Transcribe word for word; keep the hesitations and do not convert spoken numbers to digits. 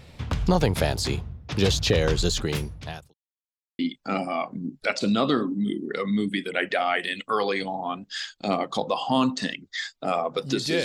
Nothing fancy, just chairs, a screen. Um, that's another movie, a movie that I died in early on uh, called The Haunting. Uh, but this is